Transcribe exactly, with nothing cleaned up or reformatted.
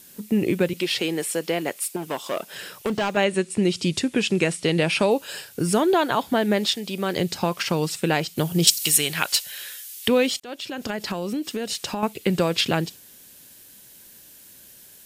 über die Geschehnisse der letzten Woche. Und dabei sitzen nicht die typischen Gäste in der Show, sondern auch mal Menschen, die man in Talkshows vielleicht noch nicht gesehen hat. Durch Deutschland dreitausend wird Talk in Deutschland